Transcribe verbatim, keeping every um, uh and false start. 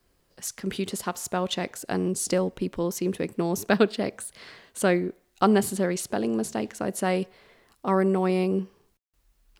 computers have spell checks and still people seem to ignore spell checks. So unnecessary spelling mistakes, I'd say, are annoying.